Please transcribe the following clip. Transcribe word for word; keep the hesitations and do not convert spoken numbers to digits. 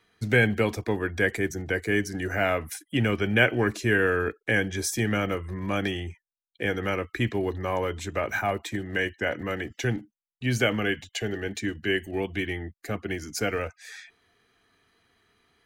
been built up over decades and decades, and you have, you know, the network here and just the amount of money and the amount of people with knowledge about how to make that money, turn, use that money to turn them into big world-beating companies, et cetera.